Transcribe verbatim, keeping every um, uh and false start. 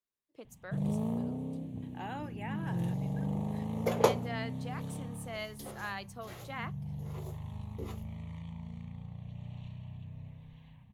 Pittsburgh is moved. Oh, yeah. And uh, Jackson says, I told Jack